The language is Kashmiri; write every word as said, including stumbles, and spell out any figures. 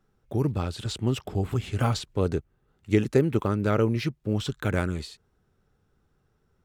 کوٚر بازرس منٛز خوف و ہراس پٲدٕ ییٚلہ تٔمۍ دکاندارو نش پونسہٕ کڈان ٲسۍ۔